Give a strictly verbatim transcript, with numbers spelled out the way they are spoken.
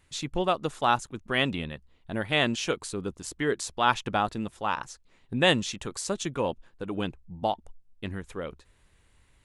She pulled out the flask with brandy in it, and her hand shook so that the spirit splashed about in the flask, and then she took such a gulp that it went bop in her throat.